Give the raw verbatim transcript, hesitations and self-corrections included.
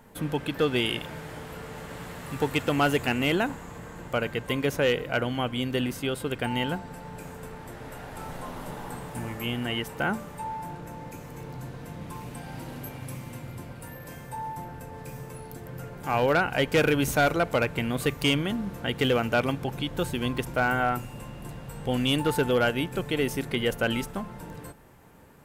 Un poquito de un poquito más de canela para que tenga ese aroma bien delicioso de canela. Muy bien, ahí está. Ahora hay que revisarla para que no se quemen. Hay que levantarla un poquito. Si ven que está poniéndose doradito, quiere decir que ya está listo.